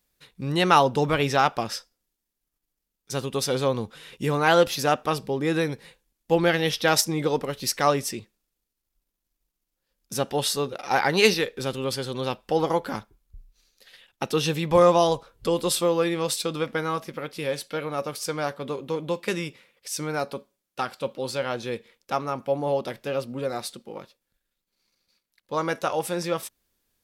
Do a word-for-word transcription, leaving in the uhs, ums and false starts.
nemal dobrý zápas za túto sezónu. Jeho najlepší zápas bol jeden pomerne šťastný gól proti Skalici. Za posled... A, a nie, že za túto sezónu, za pol roka. A to, že vybojoval touto svojou lenivosťou dve penalty proti Hesperu, na to chceme ako... Do, do, dokedy chceme na to takto pozerať, že tam nám pomohol, tak teraz bude nastupovať. Podľa mňa tá ofenzíva